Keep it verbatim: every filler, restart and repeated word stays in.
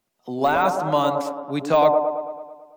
Last month, we talked